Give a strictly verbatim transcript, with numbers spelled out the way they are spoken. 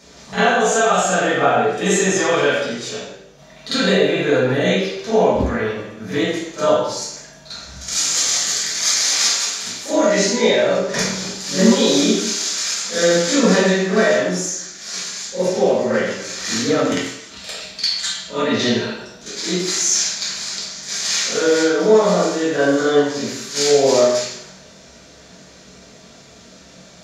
And what's up everybody, this is József Kitchen. Today we will make pork brain with toast. For this meal we need uh, two hundred grams of pork brain. Yummy. Original. It's uh, one hundred ninety-four